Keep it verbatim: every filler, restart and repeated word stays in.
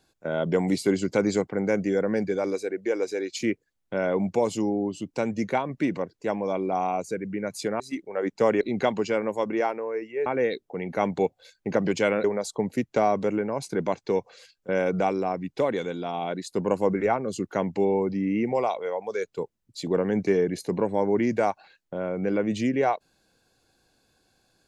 Eh, abbiamo visto risultati sorprendenti veramente dalla Serie B alla Serie C, eh, un po' su, su tanti campi. Partiamo dalla Serie B nazionale, una vittoria. In campo c'erano Fabriano e Iene, con in campo, in campo c'era una sconfitta per le nostre. Parto eh, dalla vittoria della Ristopro Fabriano sul campo di Imola. Avevamo detto sicuramente Ristopro favorita eh, nella vigilia.